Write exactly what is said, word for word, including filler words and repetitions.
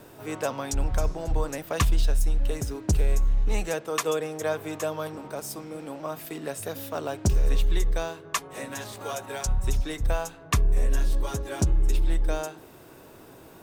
Vida, mãe nunca bombou, nem faz ficha assim que és o quê? Niga toda hora engravida, mãe nunca assumiu nenhuma filha. Cê fala que se explica, é na esquadra. Se explica, é na esquadra. Se explica.